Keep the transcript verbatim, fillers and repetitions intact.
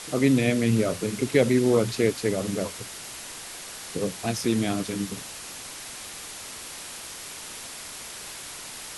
अभी नए में ही आते हैं क्योंकि अभी वो अच्छे अच्छे गाने गाते हैं, तो ऐसे ही में आ जाएंगे।